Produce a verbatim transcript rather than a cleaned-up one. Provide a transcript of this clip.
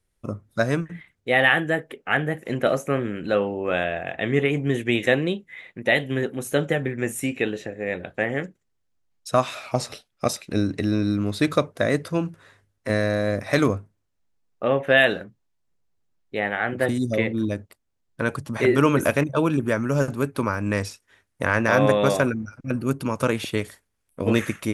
فاهم؟ يعني عندك عندك انت اصلا لو آه، امير عيد مش بيغني، انت قاعد م- مستمتع بالمزيكا اللي شغاله، فاهم؟ صح، حصل حصل ال- الموسيقى بتاعتهم آه حلوة. اه فعلا. يعني عندك وفي هقول لك، انا كنت بحب إيه- لهم اس- الاغاني قوي اللي بيعملوها دويتو مع الناس. يعني عندك مثلا اه لما عمل دويتو مع طارق الشيخ، اغنية اوف.